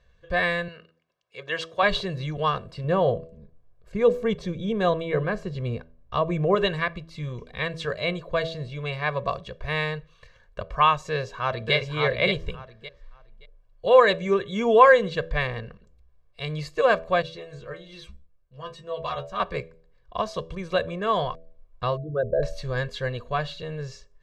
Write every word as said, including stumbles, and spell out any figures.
Pen, if there's questions you want to know, feel free to email me or message me. I'll be more than happy to answer any questions you may have about Japan, the process, how to get here, anything. Or if you you are in Japan and you still have questions, or you just want to know about a topic, also please let me know. I'll do my best to answer any questions.